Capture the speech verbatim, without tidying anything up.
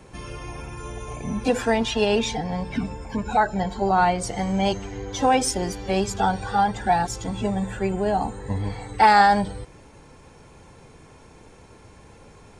differentiation and com compartmentalize and make choices based on contrast and human free will. Mm-hmm. And